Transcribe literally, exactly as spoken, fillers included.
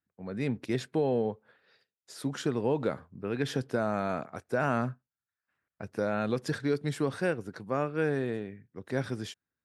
הוא מדהים, כי יש פה סוג של רוגע. ברגע שאתה, אתה, אתה לא צריך להיות מישהו אחר, זה כבר אה, לוקח איזה